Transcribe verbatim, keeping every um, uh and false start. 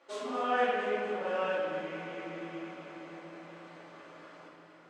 Smiling.